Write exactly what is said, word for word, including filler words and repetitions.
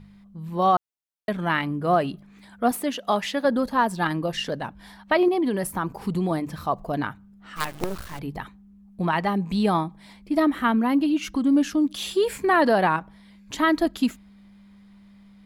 وای رنگایی، راستش عاشق دو تا از رنگاش شدم ولی نمیدونستم کدومو انتخاب کنم. هر دو رو خریدم. اومدم بیام دیدم همرنگ هیچ کدومشون کیف ندارم. چند تا کیف